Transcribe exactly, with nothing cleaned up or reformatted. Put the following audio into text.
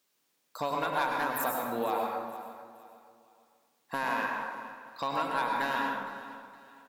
ของน้ำอาบน้ำฝักบัวห้าของน้ำอาบน้ำ